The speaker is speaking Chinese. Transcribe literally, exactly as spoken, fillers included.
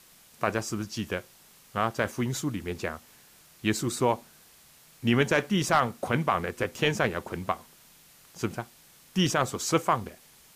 大家是不是记得啊？在福音书里面讲，耶稣说：“你们在地上捆绑的，在天上也要捆绑，是不是啊？地上所释放的，